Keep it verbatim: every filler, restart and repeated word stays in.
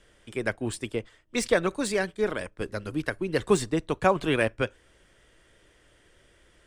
ed acustiche, mischiando così anche il rap, dando vita quindi al cosiddetto country rap.